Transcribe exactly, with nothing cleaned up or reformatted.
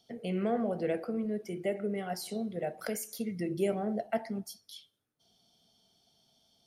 est membre de la communauté d'agglomération de la presqu'île de Guérande Atlantique.